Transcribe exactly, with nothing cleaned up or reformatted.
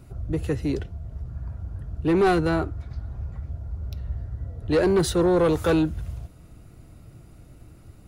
بكثير. لماذا؟ لأن سرور القلب